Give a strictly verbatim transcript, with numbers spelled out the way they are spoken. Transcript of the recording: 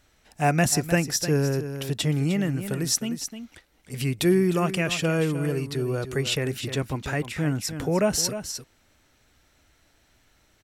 Uh, massive uh, thanks, thanks to, to for tuning in and for listening. listening. If you do like our show, really do appreciate if you jump on Patreon and support us.